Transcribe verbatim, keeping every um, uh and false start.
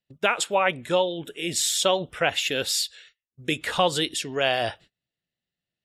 that's why gold is so precious, because it's rare.